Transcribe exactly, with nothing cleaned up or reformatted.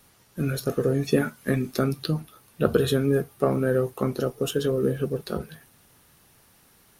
En nuestra provincia, en tanto, la presión de Paunero contra Pose se volvía insoportable.